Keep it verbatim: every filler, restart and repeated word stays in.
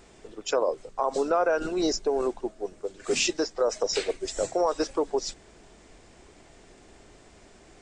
pentru cealaltă. Amânarea nu este un lucru bun, pentru că și despre asta se vorbește acum, despre o posibilitate